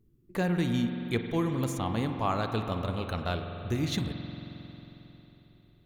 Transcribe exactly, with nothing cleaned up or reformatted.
ക്കാരുടെ ഈ എപ്പോഴുമുള്ള സമയം പാഴാക്കൽ തന്ത്രങ്ങൾ കണ്ടാൽ ദേഷ്യം വരും.